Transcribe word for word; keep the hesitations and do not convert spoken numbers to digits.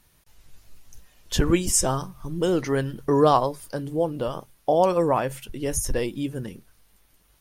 Teresa, Mildred, Ralph and Wanda all arrived yesterday evening.